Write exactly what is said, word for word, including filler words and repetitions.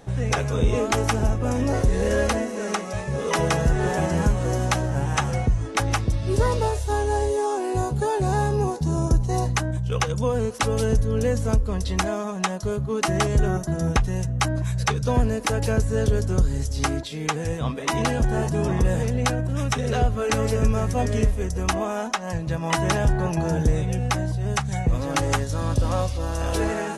J'aurais beau explorer tous les cinq continents, n'a que goûter le côté. Ce que ton ex a cassé, je te restituer, embellir ta douleur. C'est la valeur de ma femme qui fait de moi un diamant vert congolais. On les entend pas.